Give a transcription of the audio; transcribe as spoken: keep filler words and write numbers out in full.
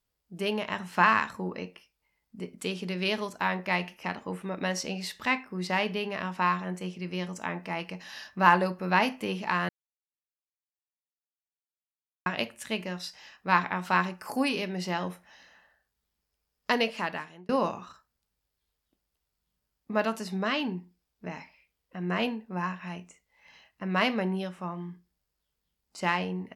dingen ervaar. Hoe ik de, tegen de wereld aankijk. Ik ga erover met mensen in gesprek. Hoe zij dingen ervaren en tegen de wereld aankijken. Waar lopen wij tegenaan? Waar ik triggers? Waar ervaar ik groei in mezelf? En ik ga daarin door. Maar dat is mijn weg. En mijn waarheid. En mijn manier van zijn.